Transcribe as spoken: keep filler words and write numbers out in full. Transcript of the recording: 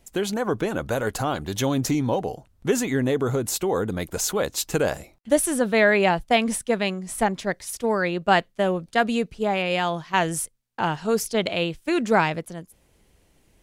There's never been a better time to join T-Mobile. Visit your neighborhood store to make the switch today. This is a very uh, Thanksgiving-centric story, but the W P I A L has uh, hosted a food drive. It's an